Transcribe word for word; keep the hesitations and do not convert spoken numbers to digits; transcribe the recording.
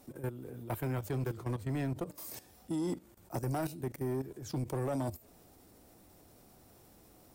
el, la generación del conocimiento, y además de que es un programa